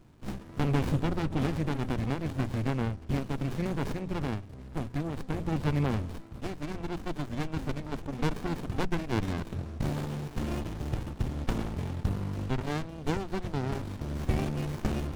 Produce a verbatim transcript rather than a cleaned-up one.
Investigador del Col·legi de Veterinaris de Girona i el patrocini del Centre de Cultiu Espai dels Animals. I divendres tots els divendres tenim les converses veterinàries. Parlem dels animals.